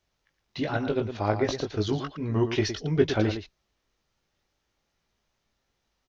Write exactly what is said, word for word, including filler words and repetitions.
Die anderen Fahrgäste versuchten möglichst unbeteiligt